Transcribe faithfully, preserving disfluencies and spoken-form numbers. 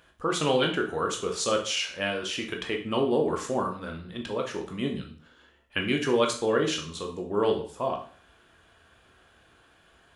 personal intercourse with such as she could take no lower form than intellectual communion and mutual explorations of the world of thought.